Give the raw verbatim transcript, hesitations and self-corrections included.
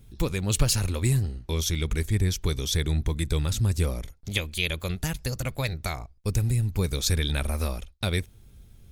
Podemos pasarlo bien. O si lo prefieres, puedo ser un poquito más mayor. Yo quiero contarte otro cuento. O también puedo ser el narrador. A veces...